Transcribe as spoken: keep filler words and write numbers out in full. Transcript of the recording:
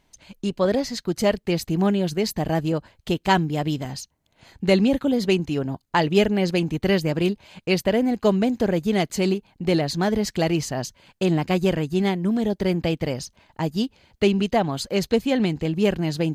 y podrás escuchar testimonios de esta radio que cambia vidas. Del miércoles veintiuno al viernes veintitrés de abril estará en el convento Regina Coeli de las Madres Clarisas, en la calle Regina número treinta y tres. Allí te invitamos especialmente el viernes veintitrés